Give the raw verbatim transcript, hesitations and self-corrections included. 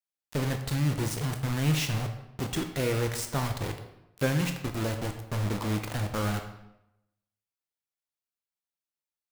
To obtain this information, the two Aereks started, furnished with letters from the Greek Emperor.